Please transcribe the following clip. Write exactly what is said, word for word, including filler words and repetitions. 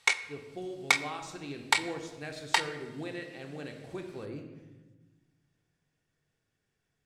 the full velocity and force necessary to win it and win it quickly.